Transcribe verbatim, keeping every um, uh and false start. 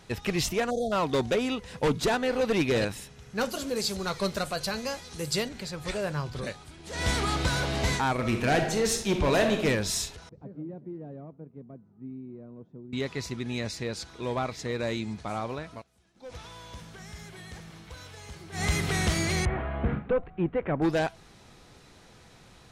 Cristiano Ronaldo, Bale o James Rodríguez. Nosaltres mereixem una contrapatxanga de gent que se'n fora de nosaltres. Arbitratges i polèmiques. Aquí ja pilla jo perquè vaig dir en el seu dia que si venia a ser el Barça era imparable. Tot i té cabuda